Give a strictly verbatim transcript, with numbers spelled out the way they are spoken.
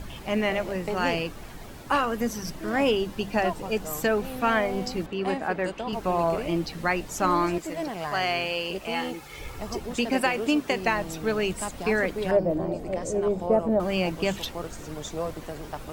And then it was like, oh, this is great because it's so fun to be with other people and to write songs and to play. And to, because I think that that's really spirit driven. It is definitely a gift